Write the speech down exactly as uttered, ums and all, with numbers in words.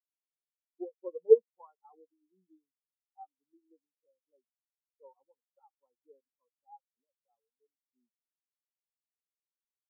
for, for the most part, I will be reading out of the New Living Translation. So I want to stop right there because God bless our ministry